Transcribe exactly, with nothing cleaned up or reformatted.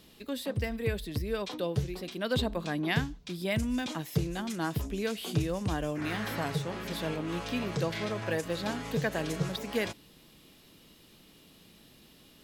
είκοσι Σεπτέμβρη έως τις δύο Οκτώβρη, ξεκινώντας από Χανιά, πηγαίνουμε Αθήνα, Ναύπλιο, Χίο, Μαρόνια, Θάσο, Θεσσαλονίκη, Λιτόχωρο, Πρέβεζα και καταλήγουμε στην Κέρκυρα.